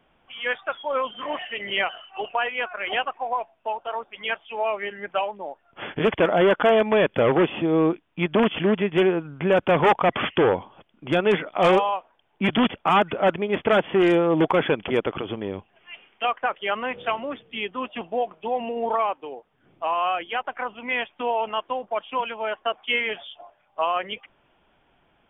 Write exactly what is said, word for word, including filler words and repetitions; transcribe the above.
Ёсць такое ўзрушэнне ў паветры. Я такого, паўтаруся, не адчуваў вельмі даўно. Віктор, а якая мэта? Вось э, ідуць людзі для таго, каб што? Яны ж а, ідуць ад адміністрацыі Лукашэнкі, я так разумею. Так, так, яны чамусьці ідуць у бок дому ўраду. А, я так разумею, што натоўп ачолівае Статкевіч а, не